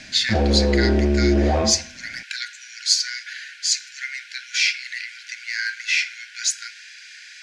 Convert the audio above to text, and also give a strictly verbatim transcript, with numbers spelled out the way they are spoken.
Certo, se capita, sicuramente la corsa, sicuramente lo sci nei ultimi anni, sci abbastanza.